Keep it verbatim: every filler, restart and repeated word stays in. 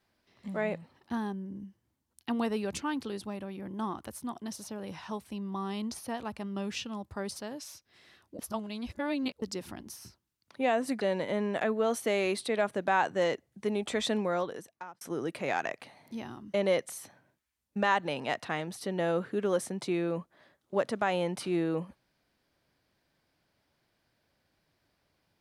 Right. Um, and whether you're trying to lose weight or you're not, that's not necessarily a healthy mindset, like emotional process. It's not the difference. Yeah, that's a good one. And I will say straight off the bat that the nutrition world is absolutely chaotic. Yeah. And it's maddening at times to know who to listen to, what to buy into.